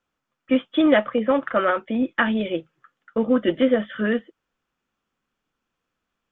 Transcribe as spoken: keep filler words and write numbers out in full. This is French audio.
Custine la présente comme un pays arriéré, aux routes désastreuses